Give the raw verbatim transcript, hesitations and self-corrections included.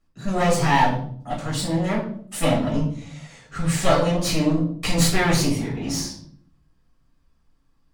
who has had a person in their family who fell into conspiracy theories